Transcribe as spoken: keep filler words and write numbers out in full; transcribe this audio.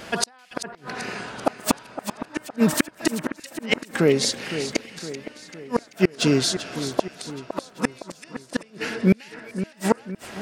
what's happening. five hundred fifty percent increase in refugees.